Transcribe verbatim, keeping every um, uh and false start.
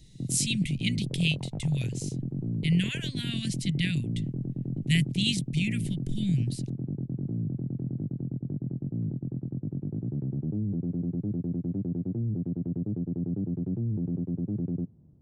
seem to indicate to us and not allow us to doubt that these beautiful poems